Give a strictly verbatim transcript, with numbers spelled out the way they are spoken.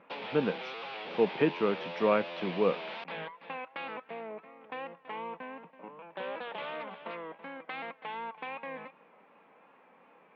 minutes for Pedro to drive to work.